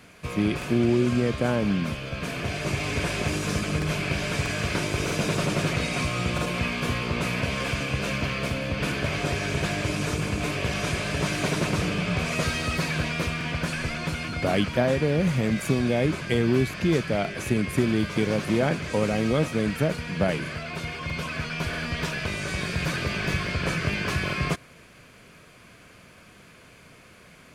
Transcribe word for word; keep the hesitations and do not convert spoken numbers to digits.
Ciuñetan. Baita ere, entzungai eguzki eta zintzilik irratian oraingoz behintzat bai.